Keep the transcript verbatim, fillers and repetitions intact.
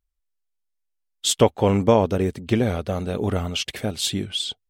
Stockholm badar i ett glödande orange kvällsljus.